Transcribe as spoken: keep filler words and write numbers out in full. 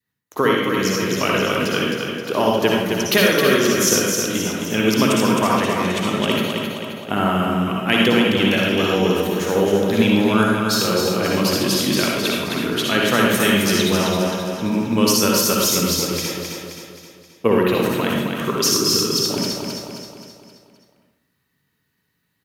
great because it was divided up into all different, different categories and sets, you know, and it was much more project management like. Um, I don't need that level of control anymore, so I mostly just use Atlas reminders. I tried things as well. Most of that stuff seems like overkill for my purposes at this point.